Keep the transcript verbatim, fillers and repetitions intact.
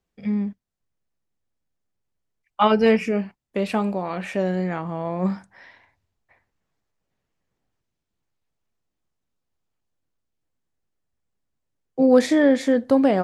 嗯，哦，对，是北上广深，然后我是是东北